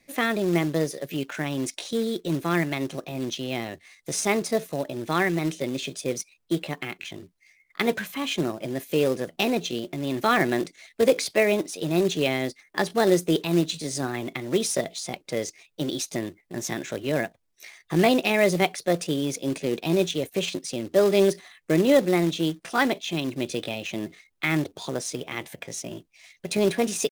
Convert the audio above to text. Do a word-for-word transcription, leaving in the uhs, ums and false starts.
Founding members of Ukraine's key environmental N G O, the Center for Environmental Initiatives EcoAction, and a professional in the field of energy and the environment with experience in N G Os as well as the energy design and research sectors in Eastern and Central Europe. Her main areas of expertise include energy efficiency in buildings, renewable energy, climate change mitigation, and policy advocacy. Between twenty